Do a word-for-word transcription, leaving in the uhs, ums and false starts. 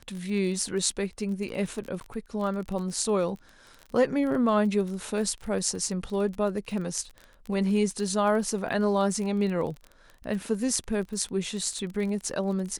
views respecting the effect of quicklime upon the soil, let me remind you of the first process employed by the chemist when he is desirous of analysing a mineral, and for this purpose wishes to bring its elements